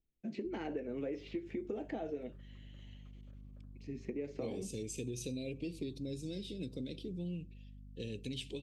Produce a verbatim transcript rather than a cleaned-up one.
De nada, né? Não vai existir fio pela casa, né? Seria só Não, um. esse aí seria o cenário perfeito, mas imagina, como é que vão é, transportar